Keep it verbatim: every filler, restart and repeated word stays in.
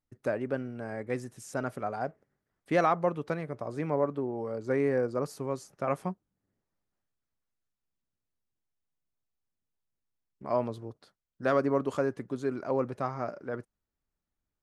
تقريبا جايزة السنة في الألعاب. في ألعاب برضو تانية كانت عظيمة برضو زي The Last of Us، تعرفها؟ اه مظبوط. اللعبة دي برضو خدت الجزء الأول بتاعها، لعبة